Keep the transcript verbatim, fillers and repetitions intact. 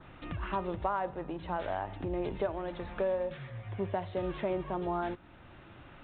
have a vibe with each other. You know, you don't want to just go to the session, train someone.